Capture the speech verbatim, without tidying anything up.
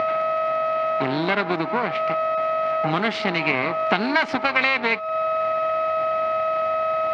ಎಲ್ಲರ ಬದುಕು ಅಷ್ಟೇ. ಮನುಷ್ಯನಿಗೆ ತನ್ನ ಸುಖಗಳೇ ಬೇಕು.